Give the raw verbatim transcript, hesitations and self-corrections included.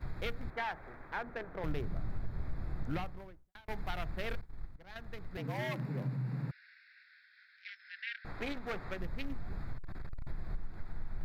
eficaces ante el problema. Lo aprovecharon para hacer grandes negocios y tener pingües beneficios.